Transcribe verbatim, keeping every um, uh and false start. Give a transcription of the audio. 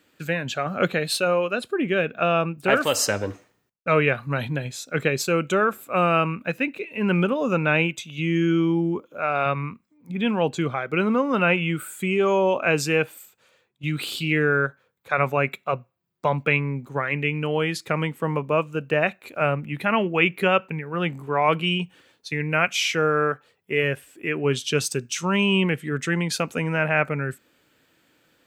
Advantage, huh? Okay, so that's pretty good. Um, Durf, Five plus seven. Oh, yeah, right, nice. Okay, so Durf, um, I think in the middle of the night, you um, you didn't roll too high, but in the middle of the night, you feel as if you hear kind of like a bumping, grinding noise coming from above the deck. Um, you kind of wake up and you're really groggy, so you're not sure if it was just a dream, if you were dreaming something that happened, or if